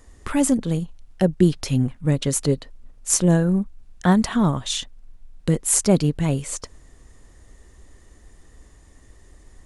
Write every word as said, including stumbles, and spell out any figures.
Presently, a beating registered, slow and harsh, but steady-paced.